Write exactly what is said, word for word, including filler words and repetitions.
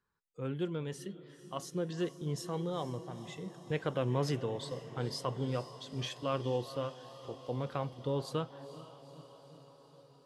Öldürmemesi aslında bize insanlığı anlatan bir şey. Ne kadar Nazi de olsa, hani sabun yapmışlar da olsa, toplama kampı da olsa